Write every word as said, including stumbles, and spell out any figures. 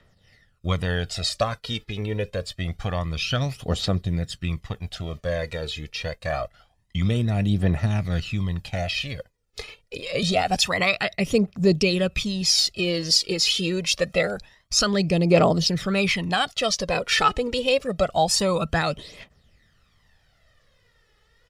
Whether it's a stock keeping unit that's being put on the shelf or something that's being put into a bag as you check out. You may not even have a human cashier. Yeah, that's right. I, I think the data piece is is huge, that they're suddenly going to get all this information, not just about shopping behavior, but also about